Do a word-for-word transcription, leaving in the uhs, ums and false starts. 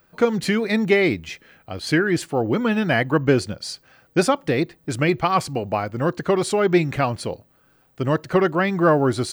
Welcome to Engage, a series for women in agribusiness. This update is made possible by the North Dakota Soybean Council, the North Dakota Grain Growers Association,